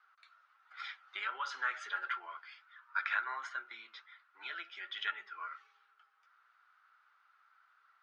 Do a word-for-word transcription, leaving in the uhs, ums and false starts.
There was an accident at work. A camel stampede nearly killed the janitor.